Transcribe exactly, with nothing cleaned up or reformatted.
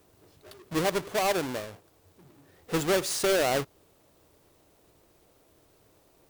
We have a problem, though. His wife, Sarah,